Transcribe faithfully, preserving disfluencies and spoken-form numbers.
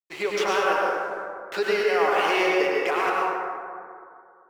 He'll try to put it in our head that God